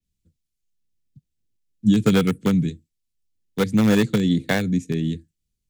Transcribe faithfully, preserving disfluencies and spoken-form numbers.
Y esta le responde: pues no me dejo de quejar, dice ella.